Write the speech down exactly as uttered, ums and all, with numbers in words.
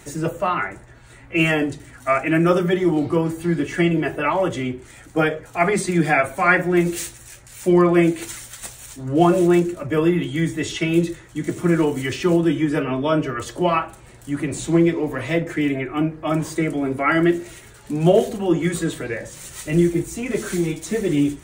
This is a five. And uh, in another video, we'll go through the training methodology, but obviously you have five link, four link, one link ability to use this change. You can put it over your shoulder, use it on a lunge or a squat. You can swing it overhead, creating an un unstable environment. Multiple uses for this. And you can see the creativity